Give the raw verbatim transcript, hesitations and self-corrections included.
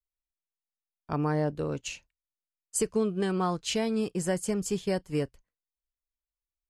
«А моя дочь?» Секундное молчание и затем тихий ответ.